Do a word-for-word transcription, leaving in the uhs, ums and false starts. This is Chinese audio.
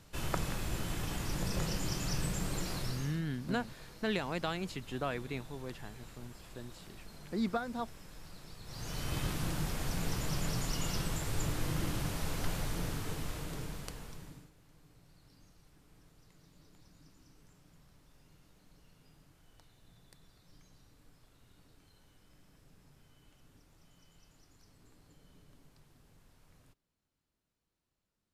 嗯，那那两位导演一起指导一部电影，会不会产生分分歧什么？一般他。